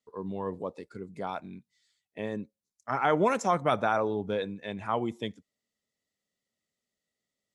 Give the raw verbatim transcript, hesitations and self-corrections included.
or more of what they could have gotten. And I, I want to talk about that a little bit and, and how we think the